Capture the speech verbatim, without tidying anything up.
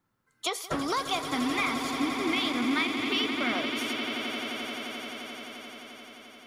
Just look at the mess you've made of my papers.